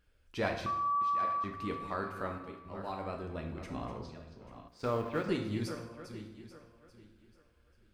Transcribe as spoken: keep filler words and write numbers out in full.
ChatGPT apart from a lot of other language models. So throughout the user